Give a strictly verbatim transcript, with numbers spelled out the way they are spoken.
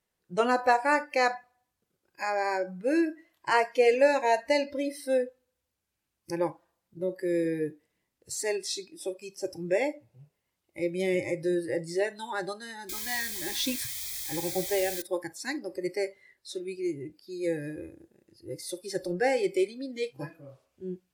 Dans la baraque à, à bœuf, à quelle heure a-t-elle pris feu? Alors, donc, euh, celle sur qui ça tombait, eh bien, elle, de, elle disait non, elle donnait, elle donnait un, un chiffre. Elle comptait un, deux, trois, quatre, cinq, donc elle était celui qui, qui euh, sur qui ça tombait, il était éliminé, quoi. D'accord. Mm.